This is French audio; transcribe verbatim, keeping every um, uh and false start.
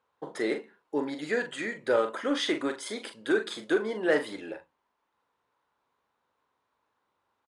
au milieu du d'un clocher gothique de qui domine la ville.